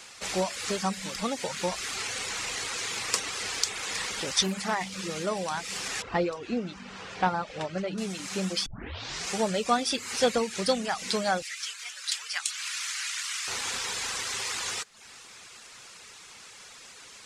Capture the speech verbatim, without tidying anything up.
锅，非常普通的火锅，有青菜，有肉丸，还有玉米。当然我们的玉米并不行，不过没关系，这都不重要，重要的是今天的主角。